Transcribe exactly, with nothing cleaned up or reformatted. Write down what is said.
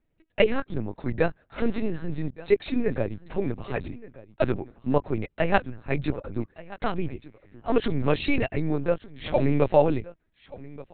ꯑꯩꯍꯥꯛꯅ ꯃꯈꯣꯏꯗ ꯍꯟꯖꯤꯟ ꯍꯟꯖꯤꯟ ꯆꯦꯛꯁꯤꯟꯅ ꯒꯥꯔꯤ ꯊꯧꯅꯕ ꯍꯥꯏꯕꯅꯤ, ꯑꯗꯨꯕꯨ ꯃꯈꯣꯏꯅ ꯑꯩꯍꯥꯛꯅ ꯍꯥꯏꯖꯕ ꯑꯗꯨ ꯇꯥꯕꯤꯗꯦ ꯑꯃꯁꯨꯡ ꯃꯁꯤꯅ ꯑꯩꯉꯣꯟꯗ ꯁꯥꯎꯅꯤꯡꯕ ꯐꯥꯎꯍꯜꯂꯤ꯫